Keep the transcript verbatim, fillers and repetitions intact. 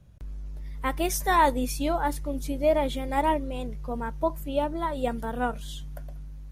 Aquesta edició es considera generalment com a poc fiable i amb errors.